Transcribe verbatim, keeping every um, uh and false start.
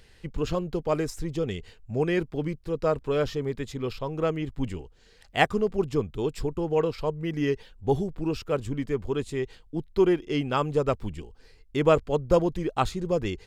প্রশান্ত পালের সৃজনে মনের পবিত্রতার প্রয়াসে মেতেছিল সংগ্রামীর পুজো। এখনো পর্যন্ত ছোট বড় সব মিলিয়ে বহু পুরস্কার ঝুলিতে ভরেছে উত্তরের এই নামজাদা পুজো। এবার পদ্মাবতীর আশীর্বাদে